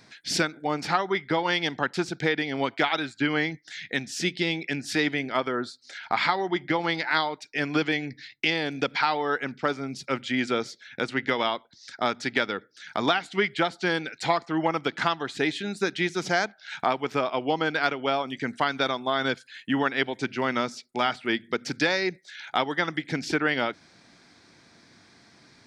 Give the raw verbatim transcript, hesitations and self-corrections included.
sent ones? How are we going and participating in what God is doing and seeking and saving others? Uh, how are we going out and living in the power and presence of Jesus as we go out uh, together? Uh, last week, Justin talked through one of the conversations that Jesus had uh, with a, a woman at a well, and you can find that online if you weren't able to join us last week. But today, uh, we're going to be considering a